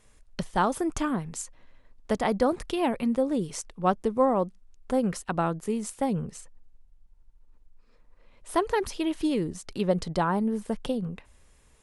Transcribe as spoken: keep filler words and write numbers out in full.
a thousand times that I don't care in the least what the world thinks about these things. Sometimes he refused even to dine with the king.